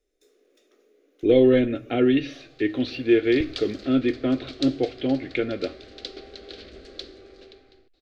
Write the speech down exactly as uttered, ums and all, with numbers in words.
Lawren Harris est considéré comme un des peintres importants du Canada.